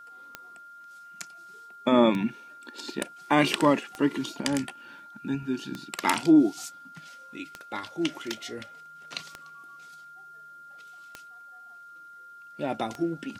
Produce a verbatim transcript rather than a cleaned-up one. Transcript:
Um, yeah, Sasquatch, Frankenstein. I think this is Bahu, the Bahu creature. Yeah, Bahu beast.